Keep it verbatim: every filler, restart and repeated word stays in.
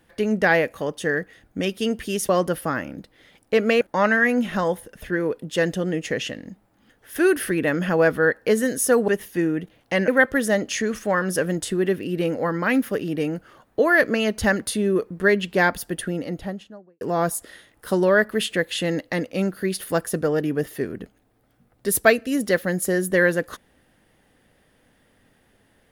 diet culture, making peace well-defined. It may be honoring health through gentle nutrition. Food freedom, however, isn't so with food and may represent true forms of intuitive eating or mindful eating, or it may attempt to bridge gaps between intentional weight loss, caloric restriction, and increased flexibility with food. Despite these differences, there is a